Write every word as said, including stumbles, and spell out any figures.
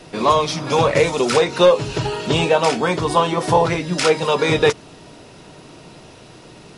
As long as you doing able to wake up, you ain't got no wrinkles on your forehead, you waking up every day.